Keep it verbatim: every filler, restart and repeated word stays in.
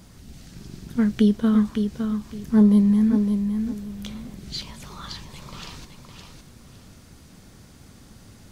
or Bebo, or Bebo, or Min-Min, or Min-Min. She has a lot of nicknames.